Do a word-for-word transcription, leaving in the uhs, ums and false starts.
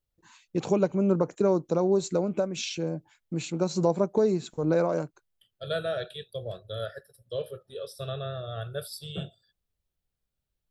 يدخل لك منه البكتيريا والتلوث لو انت مش مش مجسس ضوافرك كويس، ولا ايه رايك؟ لا لا اكيد طبعا، ده حته الضوافر دي اصلا انا عن نفسي